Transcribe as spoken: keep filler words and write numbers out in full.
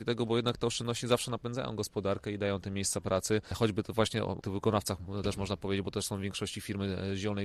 tego, bo jednak te oszczędności zawsze napędzają gospodarkę i dają te miejsca pracy, choćby to właśnie o tych wykonawcach też można powiedzieć, bo też są w większości firmy zielonej